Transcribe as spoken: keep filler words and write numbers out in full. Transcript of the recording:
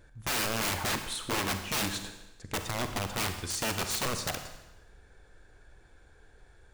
Their hopes were reduced to getting up on time to see the sunset.